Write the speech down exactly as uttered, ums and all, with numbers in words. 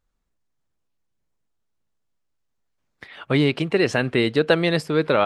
Oye, qué interesante. Yo también estuve trabajando